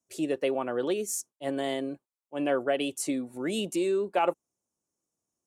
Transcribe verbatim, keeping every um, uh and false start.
P that they want to release. And then when they're ready to redo God of